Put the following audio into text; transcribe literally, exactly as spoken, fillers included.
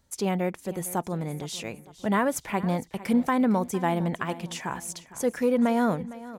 standard for the supplement industry. When I was pregnant, I couldn't find a multivitamin I could trust, so I created my own.